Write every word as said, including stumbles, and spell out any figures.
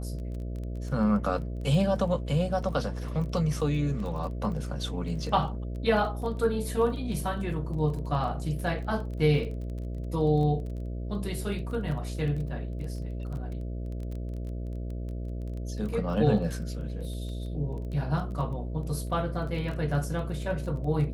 ますね。そのなんか映画とか映画とかじゃなくて本当にそういうのがあったんですかね、少林寺あ、いや、本当に少林寺さんじゅうろく号とか実際あって、えっと、本当にそういう訓練はしてるみたいですね、かなり。強くなれるんですね、それで。そう、いや、なんかもう本当スパルタでやっぱり脱落しちゃう人も多いみ